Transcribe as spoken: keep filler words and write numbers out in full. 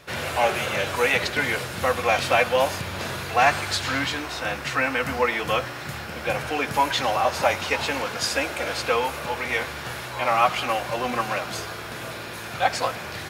are the uh, gray exterior fiberglass sidewalls, black extrusions and trim everywhere you look. We've got a fully functional outside kitchen with a sink and a stove over here, and our optional aluminum rims. Excellent.